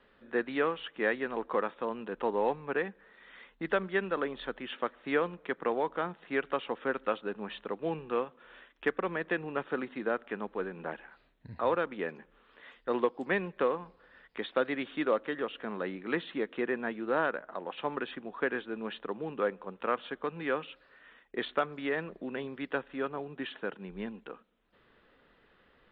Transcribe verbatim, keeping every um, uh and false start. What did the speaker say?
de Dios que hay en el corazón de todo hombre y también de la insatisfacción que provocan ciertas ofertas de nuestro mundo que prometen una felicidad que no pueden dar. Ahora bien, el documento que está dirigido a aquellos que en la Iglesia quieren ayudar a los hombres y mujeres de nuestro mundo a encontrarse con Dios, es también una invitación a un discernimiento.